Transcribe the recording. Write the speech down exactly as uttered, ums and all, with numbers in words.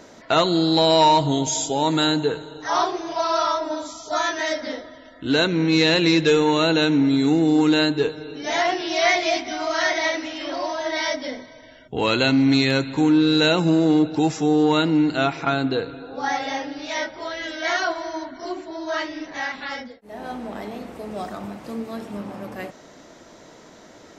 الله الصمد الله الصمد لم يلد ولم يولد لم يلد ولم يولد ولم يكن له كفوا أحد ولم يكن له كفوا أحد. السلام عليكم ورحمة الله وبركاته.